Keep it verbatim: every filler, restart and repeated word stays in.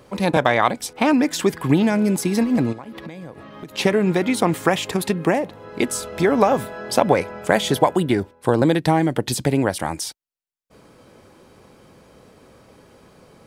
Antibiotics, hand mixed with green onion seasoning and light mayo, with cheddar and veggies on fresh toasted bread. It's pure love. Subway, fresh is what we do. For a limited time at participating restaurants.